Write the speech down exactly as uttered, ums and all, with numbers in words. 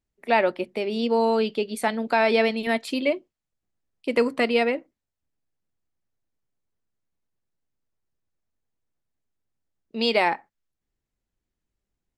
claro, que esté vivo y que quizás nunca haya venido a Chile, ¿qué te gustaría ver? Mira,